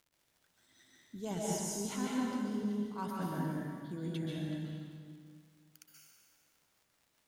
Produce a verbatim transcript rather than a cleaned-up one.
Yes, we have met oftener, he returned.